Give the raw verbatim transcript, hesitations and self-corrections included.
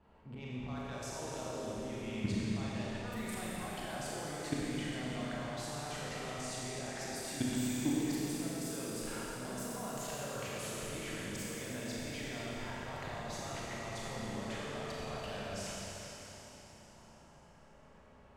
Gaming podcast all about video games. You can find that wherever you find podcasts or to patreon.com slash restaurants to get access to two exclusive episodes once a month that are just for patrons. So again, that is patreon.com slash restaurants for the Restaurants Podcast.